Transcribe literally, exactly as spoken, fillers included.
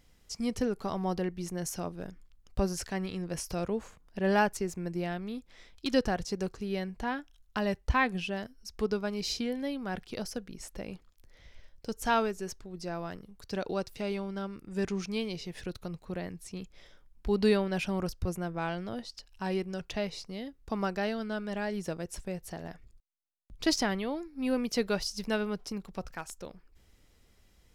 Nie tylko o model biznesowy, pozyskanie inwestorów, relacje z mediami i dotarcie do klienta, ale także zbudowanie silnej marki osobistej. To cały zespół działań, które ułatwiają nam wyróżnienie się wśród konkurencji, budują naszą rozpoznawalność, a jednocześnie pomagają nam realizować swoje cele. Cześć Aniu, miło mi Cię gościć w nowym odcinku podcastu.